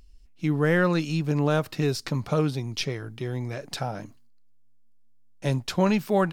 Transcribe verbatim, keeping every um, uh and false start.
He rarely even left his composing chair during that time. And twenty-four